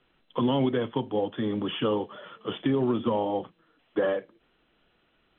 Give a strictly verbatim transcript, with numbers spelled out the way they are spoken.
along with that football team, would show a steel resolve that